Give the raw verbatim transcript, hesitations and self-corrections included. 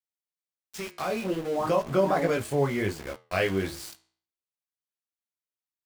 See, I go, go back about four years ago. I was